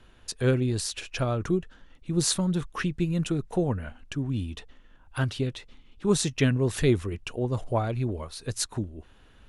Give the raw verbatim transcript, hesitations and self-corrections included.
his earliest childhood, he was fond of creeping into a corner to read, and yet he was a general favourite all the while he was at school.